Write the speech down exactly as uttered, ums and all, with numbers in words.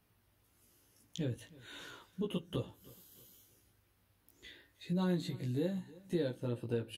Evet. Bu tuttu. Şimdi aynı şekilde diğer tarafı da yapacağım.